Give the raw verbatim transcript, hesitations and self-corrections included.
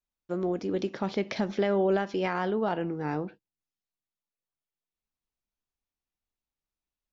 Fy mod i wedi colli'r cyfle olaf i alw arnyn nhw nawr.